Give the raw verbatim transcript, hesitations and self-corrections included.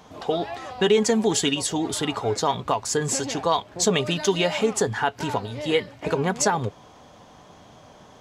通。苗栗政府水利處水利科長郭新思就講，說明會逐月去整合地方意見，係講入閘門。